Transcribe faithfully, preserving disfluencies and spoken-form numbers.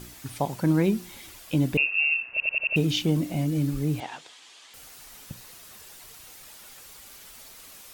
falconry, in education, and in rehab.